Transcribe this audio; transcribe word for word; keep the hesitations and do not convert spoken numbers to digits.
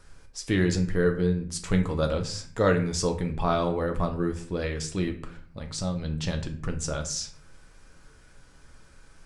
Spheres and pyramids twinkled at us, guarding the silken pile whereupon Ruth lay asleep like some enchanted princess.